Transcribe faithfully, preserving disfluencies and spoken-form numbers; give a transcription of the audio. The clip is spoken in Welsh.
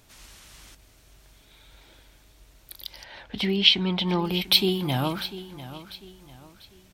Rydw i eisiau mynd yn ôl i'r tŷ nawr.